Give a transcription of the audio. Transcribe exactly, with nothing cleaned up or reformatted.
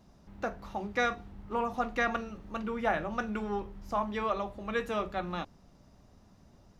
แต่ของแกโรงละครแกมันมันดูใหญ่แล้วมันดูซ้อมเยอะเราคงไม่ได้เจอกันอะ